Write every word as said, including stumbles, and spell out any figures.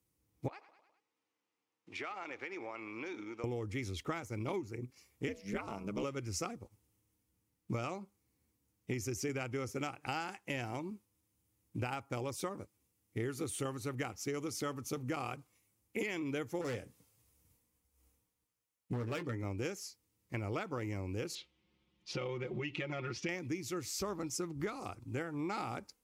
What? John, if anyone knew the Lord Jesus Christ and knows him, it's John, the beloved disciple. Well, he said, see, thou doest it not. I am thy fellow servant. Here's the servants of God. Seal the servants of God in their forehead. We're laboring on this and elaborating on this so that we can understand these are servants of God. They're not